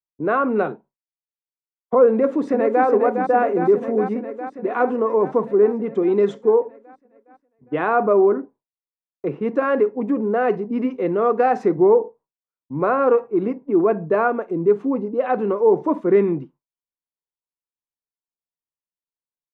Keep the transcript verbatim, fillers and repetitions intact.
namnal hol ndefu Sénégal wadda e ndefuuji ɗe aduna o fof rendi to UNESCO jaabawol e hitaande ujunnaaji ɗiɗi e noogaase goo maaro e liɗɗi waddaama e ndefuuji ɗi aduna o fof rendi